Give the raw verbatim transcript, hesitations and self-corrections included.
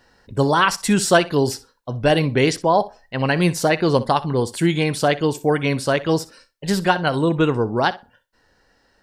The last two cycles of betting baseball, and when I mean cycles, I'm talking about those three-game cycles, four-game cycles, I just gotten a little bit of a rut.